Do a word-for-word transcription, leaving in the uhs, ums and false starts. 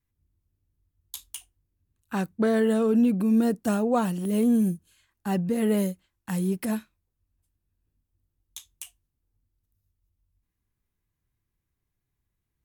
Àpẹẹrẹ onígun mẹ́ta wà lẹ́yìn abẹ́rẹ́ àyíká.